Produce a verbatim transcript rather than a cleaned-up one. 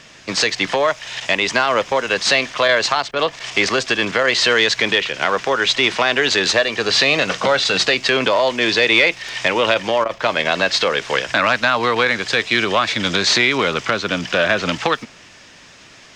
sixty-four, and he's now reported at Saint Clair's Hospital. He's listed in very serious condition. Our reporter Steve Flanders is heading to the scene, and of course, uh, stay tuned to All News eighty-eight, and we'll have more upcoming on that story for you. And right now, we're waiting to take you to Washington, D C, where the president uh, has an important